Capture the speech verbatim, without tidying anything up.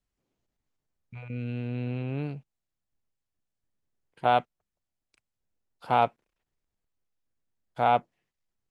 อืมครับครับครับ